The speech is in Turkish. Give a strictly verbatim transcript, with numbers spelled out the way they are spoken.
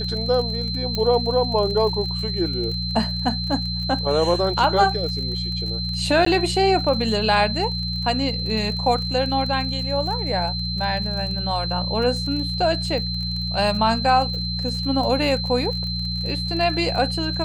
içinden bildiğim buram buram mangal kokusu geliyor. Arabadan çıkarken Ama sinmiş içine. Şöyle bir şey yapabilirlerdi. Hani e, kortların oradan geliyorlar ya, merdivenin oradan. Orasının üstü açık. E, mangal kısmını oraya koyup üstüne bir açılır